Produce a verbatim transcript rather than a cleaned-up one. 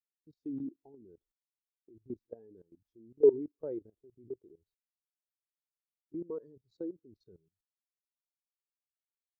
to see you honoured in his day and age. And Lord, we pray that as we look at this, we might have the same concern